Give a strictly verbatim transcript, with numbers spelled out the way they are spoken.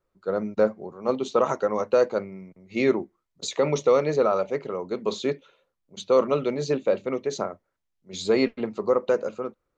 والكلام ده. ورونالدو الصراحة كان وقتها كان هيرو، بس كان مستواه نزل على فكرة. لو جيت بصيت مستوى رونالدو نزل في ألفين وتسعة، مش زي الانفجارة بتاعت ألفين وتسعة